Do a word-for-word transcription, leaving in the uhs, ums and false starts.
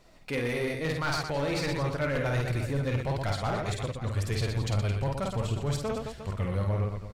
que de, es más, podéis encontrar en la descripción del podcast, ¿vale? Esto, lo que estáis escuchando el podcast, por supuesto, porque lo voy a